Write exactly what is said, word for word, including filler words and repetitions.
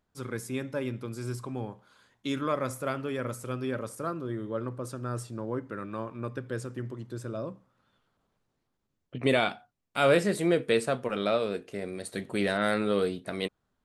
se resienta y entonces es como irlo arrastrando y arrastrando y arrastrando. Digo, igual no pasa nada si no voy, pero no, ¿no te pesa a ti un poquito ese lado? Pues mira, a veces sí me pesa por el lado de que me estoy cuidando y también